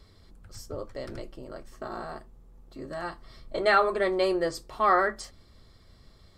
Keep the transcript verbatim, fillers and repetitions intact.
slope it, making it like that. Do that. And now we're going to name this part.